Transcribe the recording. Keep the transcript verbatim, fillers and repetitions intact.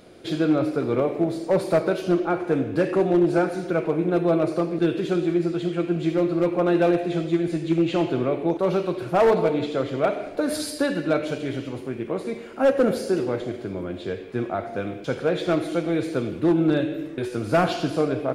siedemnastego roku z ostatecznym aktem dekomunizacji, która powinna była nastąpić w tysiąc dziewięćset osiemdziesiątym dziewiątym roku, a najdalej w tysiąc dziewięćset dziewięćdziesiątym roku. To, że to trwało dwadzieścia osiem lat, to jest wstyd dla trzeciej Rzeczypospolitej Polskiej, ale ten wstyd właśnie w tym momencie tym aktem przekreślam, z czego jestem dumny, jestem zaszczycony faktem.